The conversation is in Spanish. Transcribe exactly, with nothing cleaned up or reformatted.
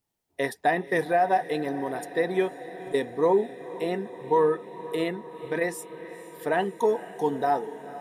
Está enterrada en el monasterio de Brou en Bourg en Bresse, Franco Condado.